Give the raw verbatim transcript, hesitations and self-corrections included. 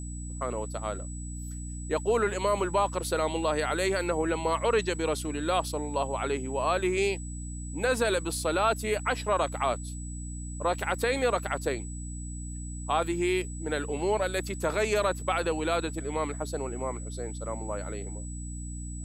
سبحانه وتعالى. يقول الإمام الباقر سلام الله عليه أنه لما عرج برسول الله صلى الله عليه وآله نزل بالصلاة عشر ركعات، ركعتين ركعتين. هذه من الأمور التي تغيرت بعد ولادة الإمام الحسن والإمام الحسين سلام الله عليهما.